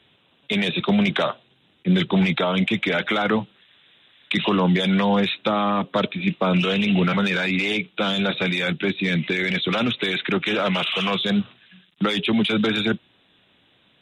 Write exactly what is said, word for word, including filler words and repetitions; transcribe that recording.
en ese comunicado, en el comunicado en que queda claro que Colombia no está participando de ninguna manera directa en la salida del presidente venezolano. Ustedes creo que además conocen, lo ha dicho muchas veces el